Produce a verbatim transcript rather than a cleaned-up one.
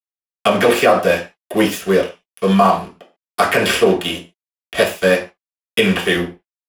amgylchiadau gweithwyr fy mam ac yn llogi pethau unrhyw